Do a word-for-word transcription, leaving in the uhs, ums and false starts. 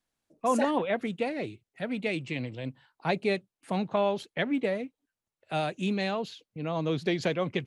Oh, so, no, every day, every day, Jenny Lynn. I get phone calls every day, uh, emails. You know, on those days I don't get